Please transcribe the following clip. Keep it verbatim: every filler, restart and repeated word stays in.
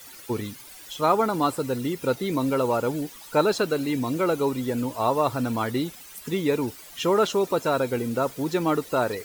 ಪುರಿ. ಶ್ರಾವಣ ಮಾಸದಲ್ಲಿ ಪ್ರತಿ ಮಂಗಳವಾರವೂ ಕಲಶದಲ್ಲಿ ಮಂಗಳಗೌರಿಯನ್ನು ಆವಾಹನ ಮಾಡಿ ಸ್ತ್ರೀಯರು ಷೋಡಶೋಪಚಾರಗಳಿಂದ ಪೂಜೆ ಮಾಡುತ್ತಾರೆ.